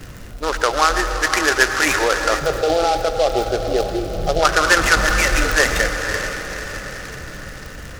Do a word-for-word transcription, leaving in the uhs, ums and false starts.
Nu știu, acum am zis, depinde de frigul ăsta. Săptămâna asta poate să fie frig. Acum să vedem ce o să fie din zece.